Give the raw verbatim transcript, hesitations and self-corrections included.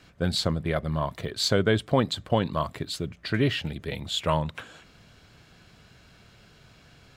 than some of the other markets. So those point-to-point markets that are traditionally being strong